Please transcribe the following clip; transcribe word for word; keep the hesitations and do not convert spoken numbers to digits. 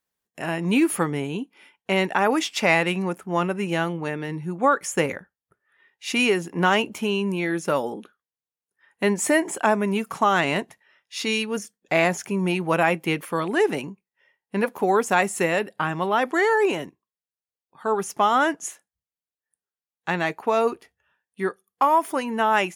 uh, new for me, and I was chatting with one of the young women who works there. She is nineteen years old. And since I'm a new client, she was asking me what I did for a living. And of course, I said, I'm a librarian. Her response, and I quote, "You're awfully nice